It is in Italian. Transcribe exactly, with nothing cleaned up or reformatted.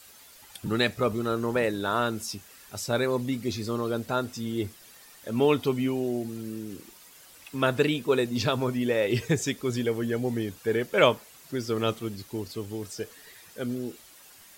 non è proprio una novella, anzi a Sanremo Big ci sono cantanti molto più mh, matricole, diciamo, di lei, se così la vogliamo mettere, però questo è un altro discorso forse. Um,